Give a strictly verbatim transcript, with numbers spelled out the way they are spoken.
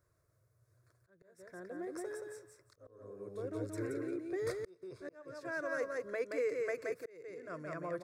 Kind of makes sense. A little tiny bit. I was trying to like make it, make it fit. You know me, I'm always